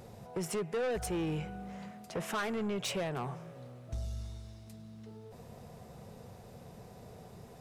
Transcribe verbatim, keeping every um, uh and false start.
is the ability to find a new channel.